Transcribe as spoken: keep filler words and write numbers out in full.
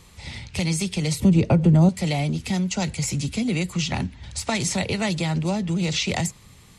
کە نزیکە لە سنووری ئەردنەوە کە لایەنی کەم چوار کەسی دیکە لەوێ کوژران. سوپای ئیسرائیل ڕایگەیاندووە دوو هێرشی ئەس